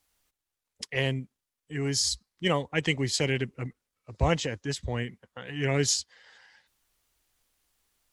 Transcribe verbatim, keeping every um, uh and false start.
and it was, you know, I think we said it a, a bunch at this point. You know, it's